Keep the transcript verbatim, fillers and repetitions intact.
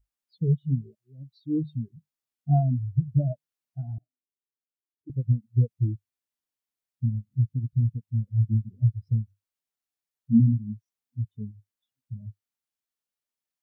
sorcery. I love sorcery. Um, but uh, people don't get the, you know, the sort of concept of the idea that episodes communities, which is, you know,